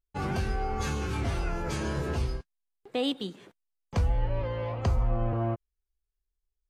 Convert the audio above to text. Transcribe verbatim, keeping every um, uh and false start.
Baby.